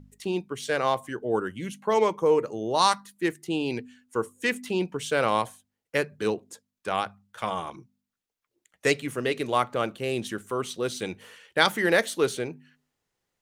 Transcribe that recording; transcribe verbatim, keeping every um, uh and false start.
fifteen percent off your order. Use promo code locked fifteen for fifteen percent off at built dot com. Thank you for making Locked On Canes your first listen. Now for your next listen,